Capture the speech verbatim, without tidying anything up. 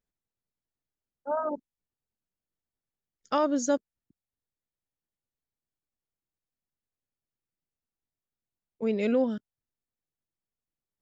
اه. اه بالظبط. وينقلوها.